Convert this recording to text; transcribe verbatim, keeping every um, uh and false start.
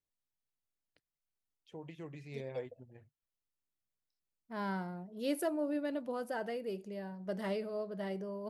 छोटी छोटी सी है हाइट में। हाँ, ये सब मूवी मैंने बहुत ज्यादा ही देख लिया, बधाई हो बधाई दो।